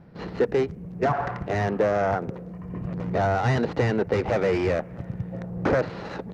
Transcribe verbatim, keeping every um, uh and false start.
Mississippi? Yeah. And uh, uh, I understand that they have a uh, press